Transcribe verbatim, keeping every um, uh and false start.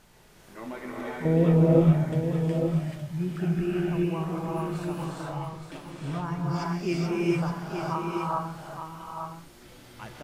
You can be a walk right in